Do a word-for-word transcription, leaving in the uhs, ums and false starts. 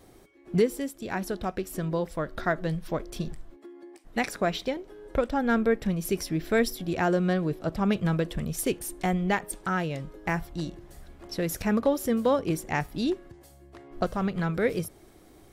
This is the isotopic symbol for carbon fourteen. Next question. Proton number twenty-six refers to the element with atomic number twenty-six, and that's iron, Fe. So its chemical symbol is Fe. Atomic number is